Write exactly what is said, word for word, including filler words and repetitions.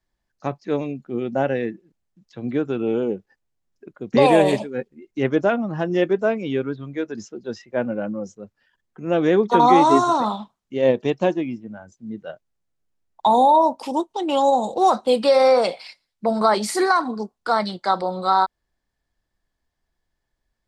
각종 그 나라의 종교들을 그 네. 배려해주고 예배당은 한 예배당에 여러 종교들이 서죠. 시간을 나눠서. 그러나 외국 종교에 대해서는 아. 예 배타적이지는 않습니다. 아 그렇군요. 우와 되게 뭔가 이슬람 국가니까 뭔가